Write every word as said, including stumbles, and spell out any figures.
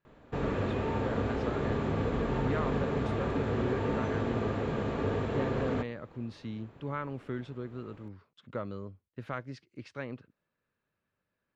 Jeg har opfattet den største forløsning, der er det er det der med at kunne sige, du har nogle følelser, du ikke ved, at du skal gøre med. Det er faktisk ekstremt